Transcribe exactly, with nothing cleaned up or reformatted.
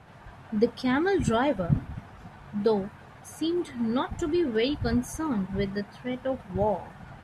The camel-driver, though, seemed not to be very concerned with the threat of war.